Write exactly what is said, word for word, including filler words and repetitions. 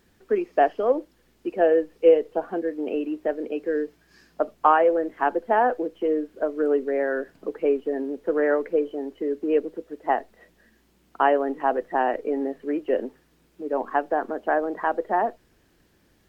pretty special because it's one hundred eighty-seven acres of island habitat, which is a really rare occasion. It's a rare occasion to be able to protect island habitat in this region. We don't have that much island habitat.